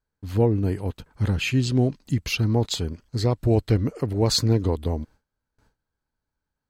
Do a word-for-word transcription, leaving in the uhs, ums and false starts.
wolnej od rasizmu i przemocy, za płotem własnego domu.